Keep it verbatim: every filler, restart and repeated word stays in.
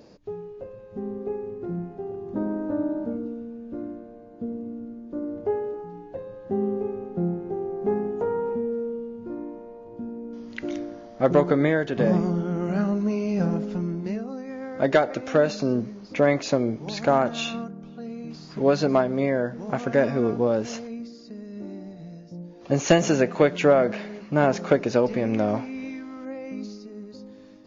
I broke a mirror today. I got depressed and drank some scotch. It wasn't my mirror. I forget who it was. And sense is a quick drug. Not as quick as opium, though.